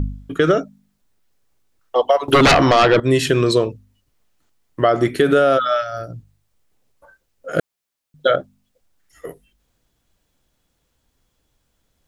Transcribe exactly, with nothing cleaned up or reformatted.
وكده. فبرضه لا، ما عجبنيش النظام. بعد كده لا.